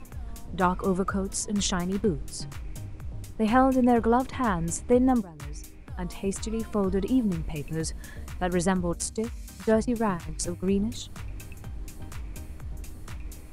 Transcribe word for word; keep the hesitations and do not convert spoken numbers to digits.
dark overcoats and shiny boots. They held in their gloved hands thin umbrellas and hastily folded evening papers that resembled stiff, dirty rags of greenish,